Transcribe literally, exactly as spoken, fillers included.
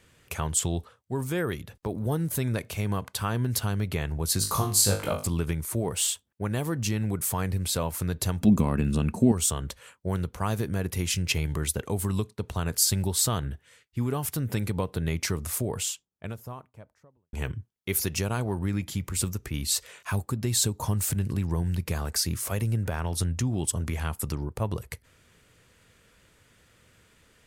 counsel were varied, but one thing that came up time and time again was his concept of the living force. Whenever Jin would find himself in the temple gardens on Coruscant or in the private meditation chambers that overlooked the planet's single sun, he would often think about the nature of the Force, and a thought kept troubling him. If the Jedi were really keepers of the peace, how could they so confidently roam the galaxy fighting in battles and duels on behalf of the Republic?